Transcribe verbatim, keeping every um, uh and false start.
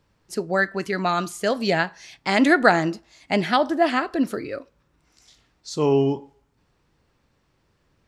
to work with your mom, Sylvia, and her brand. And how did that happen for you? So